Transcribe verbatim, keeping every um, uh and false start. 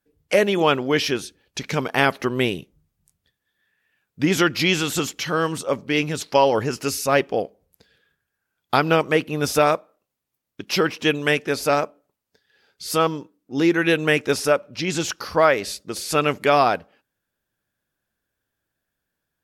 anyone wishes to come after me. These are Jesus' terms of being his follower, his disciple. I'm not making this up. The church didn't make this up. Some leader didn't make this up. Jesus Christ, the Son of God,